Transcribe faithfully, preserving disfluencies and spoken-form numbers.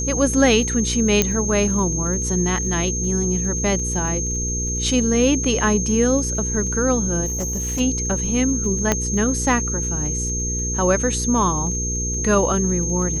It was late when she made her way homewards, and that night, kneeling at her bedside, she laid the ideals of her girlhood at the feet of Him who lets no sacrifice, however small, go unrewarded.